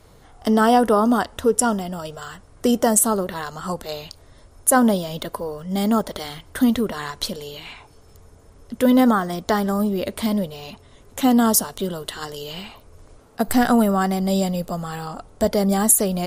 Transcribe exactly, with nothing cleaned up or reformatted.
အနာရောက်တော့မှထိုကြောက်နန်းတော်ကြီးမှာတီးတန့်ဆောက်လုပ်ထားတာမဟုတ်ပဲကြောက်နေရင်တကူနန်းတော်တံထွင်းထူထားတာဖြစ်လေတယ်။အတွင်းထဲမှာလည်းတိုင်လုံးရွေအခန်းတွေနဲ့ခန်းနာစွာပြုတ်လုပ်ထားလေတယ်။အခန်းအဝင်ဝါနဲ့နေရံတွေပေါ်မှာတော့ဗတ်တံများစိန်နဲ့